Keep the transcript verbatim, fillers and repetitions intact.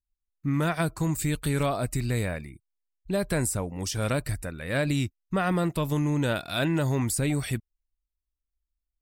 معكم في قراءة الليالي. لا تنسوا مشاركة الليالي مع من تظنون أنهم سيحبون.